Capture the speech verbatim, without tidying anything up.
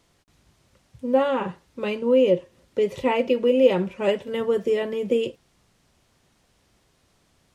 Na, mae'n wir, bydd rhaid i William rhoi'r newyddion iddi.